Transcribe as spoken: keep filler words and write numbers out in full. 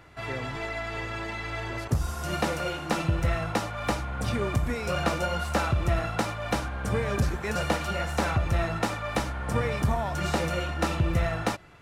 Feel me? Let's go. You can hate me now, Q B, but I won't stop now. Real niggas, I can't stop now. Brave heart, you should hate me now.